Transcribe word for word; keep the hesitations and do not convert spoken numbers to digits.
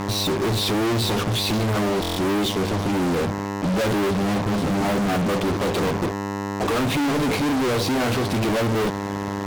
السويس اشوف سينا والسويس واشوف البدو هناك مثلا قاعد مع البدو فترة، وكان في مدن كتير جوا سينا شفت جبال